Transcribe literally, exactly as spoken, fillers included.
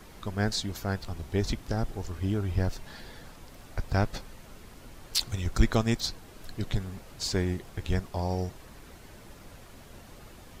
commands you find on the basic tab. Over here you have a tab. When you click on it, you can say again all